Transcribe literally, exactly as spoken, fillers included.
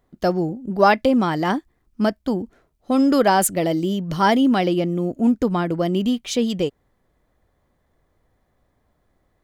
ಭಾರತವು ಗ್ವಾಟೆಮಾಲಾ ಮತ್ತು ಹೊಂಡುರಾಸ್‌ಗಳಲ್ಲಿ ಭಾರೀ ಮಳೆಯನ್ನು ಉಂಟುಮಾಡುವ ನಿರೀಕ್ಷೆಯಿದೆ.